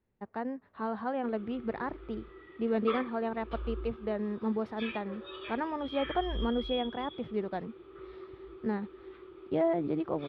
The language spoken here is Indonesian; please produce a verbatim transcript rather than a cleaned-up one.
Akan hal-hal yang lebih berarti dibandingkan hal yang repetitif dan membosankan, karena manusia itu kan manusia yang kreatif gitu kan. Nah ya jadi kok